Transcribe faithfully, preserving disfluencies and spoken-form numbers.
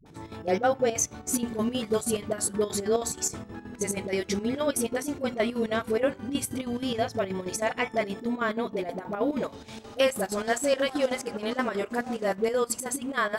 y Albaugües cinco mil doscientas doce dosis. sesenta y ocho mil novecientas cincuenta y uno fueron distribuidas para inmunizar al talento humano de la etapa uno. Estas son las seis regiones que tienen la mayor cantidad de dosis asignadas